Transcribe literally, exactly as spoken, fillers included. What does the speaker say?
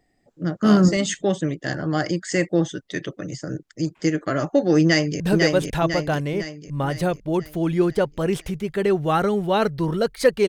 なんか、うん。選手コースみたいな、まあ、育成コースっていうところにさ、行ってるから、ほぼいないんで、いないんで、いないんで、いव्यवस्थापकाने नाहीんで、いないんで、いないん माझ्या で、いないんで、いないんで。 पोर्टफोलिओच्या परिस्थितीकडे वारंवार दुर्लक्ष केले